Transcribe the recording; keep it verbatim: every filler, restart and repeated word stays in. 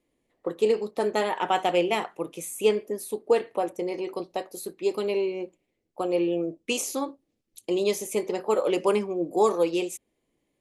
¿Por qué les gusta andar a pata pelá? Porque sienten su cuerpo al tener el contacto de su pie con el, con el piso, el niño se siente mejor o le pones un gorro y él